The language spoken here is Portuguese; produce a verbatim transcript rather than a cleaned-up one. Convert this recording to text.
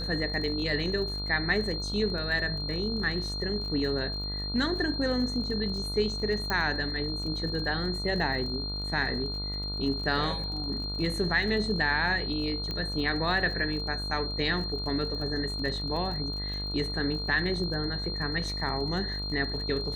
fazer academia, além de eu ficar mais ativa, eu era bem mais tranquila. Não tranquila no sentido de ser estressada, mas no sentido da ansiedade, sabe? Então, é. isso vai me ajudar e, tipo assim, agora pra mim passar o tempo, como eu tô fazendo esse dashboard, isso também tá me ajudando a ficar mais calma, né? Porque eu tô